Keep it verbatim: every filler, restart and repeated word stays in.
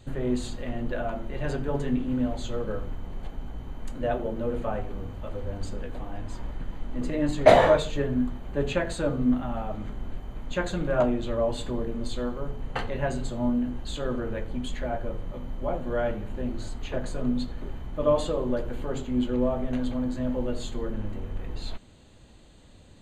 interface, and um, it has a built-in email server that will notify you of, of events that it finds. And to answer your question, the checksum um, checksum values are all stored in the server. It has its own server that keeps track of a wide variety of things, checksums, but also like the first user login is one example that's stored in a database.